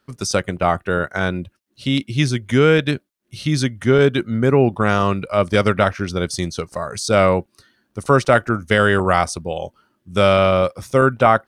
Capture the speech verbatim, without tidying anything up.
of the Second Doctor, and he he's a good he's a good middle ground of the other Doctors that I've seen so far. So the First Doctor, very irascible. The Third Doctor